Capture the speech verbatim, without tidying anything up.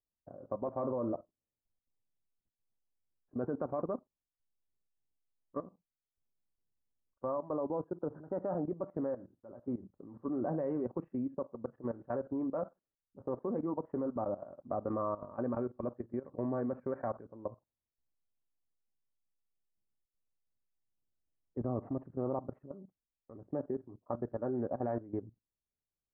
طبقها فرض ولا لا؟ سمعت انت فرضه؟ ها؟ فهم لو باعوا ستة، بس احنا كده كده هنجيب باك شمال ده الاكيد. المفروض ان الاهلي هي- يخش يجيب صفقه باك شمال، مش عارف مين بقى. بس المفروض هيجيبوا باك شمال بعد بعد ما علي معلول خلاص كتير، هم هيمشوا يحيى عطية الله. ايه ده، محمد شكري ده بيلعب باك شمال؟ انا سمعت اسمه، حد كان قال ان الاهلي عايز يجيبه.